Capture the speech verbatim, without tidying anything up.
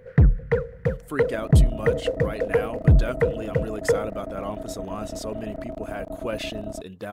freak out too much right now, but definitely I'm really excited about that offensive line, since so many people had questions and doubts.